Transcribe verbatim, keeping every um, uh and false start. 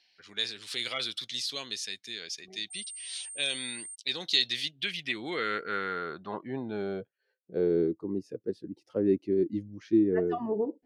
Je vous laisse, je vous fais grâce de toute l'histoire, mais ça a été, ça a été épique. Euh, et donc il y a des vid- deux vidéos, euh, euh, dont une, euh, euh, comment il s'appelle, celui qui travaille avec euh, Yves Boucher. Euh, Nathan Moreau.